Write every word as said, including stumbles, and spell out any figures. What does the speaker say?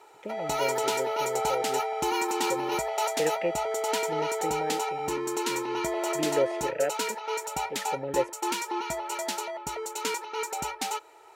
en donde los dinosaurios, como, creo que si no estoy mal, el, el Velociraptor es como la